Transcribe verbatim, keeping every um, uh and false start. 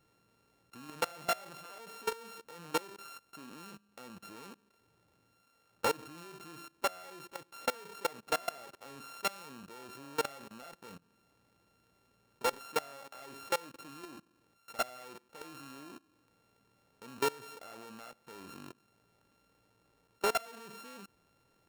Do you not have houses in which to eat and drink? Or do you despise the curse of God and shame those who have nothing? What shall I say to you? Shall I praise you? In this I will not praise you. For I received